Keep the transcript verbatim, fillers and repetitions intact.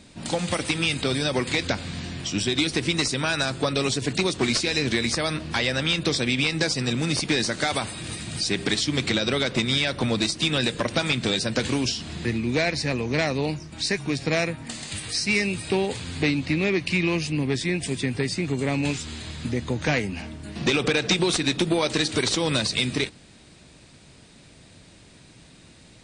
Compartimiento de una volqueta sucedió este fin de semana cuando los efectivos policiales realizaban allanamientos a viviendas en el municipio de Sacaba. Se presume que la droga tenía como destino el departamento de Santa Cruz. Del lugar se ha logrado secuestrar ciento veintinueve kilos novecientos ochenta y cinco gramos de cocaína. Del operativo se detuvo a tres personas, entre